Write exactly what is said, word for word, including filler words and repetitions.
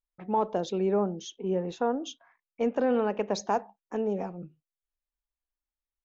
marmotes, lirons i eriçons entren en aquest estat en hivern.